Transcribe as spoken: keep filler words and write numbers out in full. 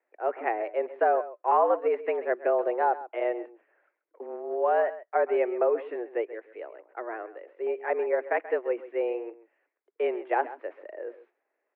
Okay, and so all of these things are building up, and what are the emotions that you're feeling around this? I mean, you're effectively seeing injustices